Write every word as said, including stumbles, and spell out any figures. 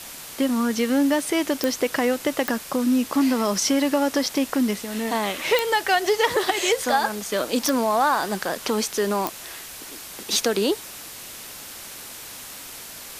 でも自分が生徒として通ってた学校に今度は教える側として行くんですよね、はい、変な感じじゃないですか。そうなんですよ。いつもはなんか教室の一人